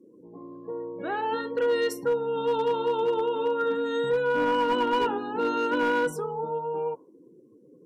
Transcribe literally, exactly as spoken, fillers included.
ventris tui, Iesus.